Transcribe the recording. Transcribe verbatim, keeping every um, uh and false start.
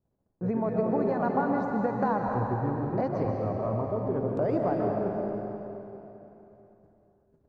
Δημοτικού για να πάμε στην Τετάρτη. Έτσι. Τα είπανε.